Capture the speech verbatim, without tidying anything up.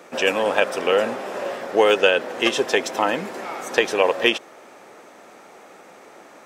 In general, have to learn where that Asia takes time, it takes a lot of patience.